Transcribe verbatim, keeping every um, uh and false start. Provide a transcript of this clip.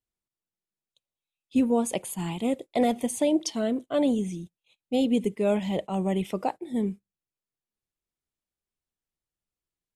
He was excited and at the same time uneasy. Maybe the girl had already forgotten him.